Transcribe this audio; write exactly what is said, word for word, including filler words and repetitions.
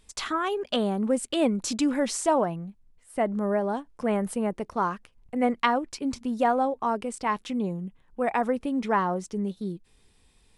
"Time Anne was in to do her sewing," said Marilla, glancing at the clock, and then out into the yellow August afternoon where everything drowsed in the heat.